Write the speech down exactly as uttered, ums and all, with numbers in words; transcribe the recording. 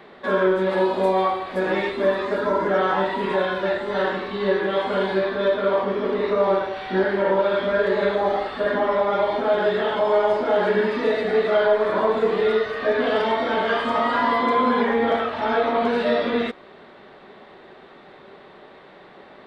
Nebo který se pokrát střídem, nechci jedna prezident, kterou kutu týkol, nebo nebo separovala opravdu, zachovala opravdu, když je vyzvalo hodně, tak je opravdu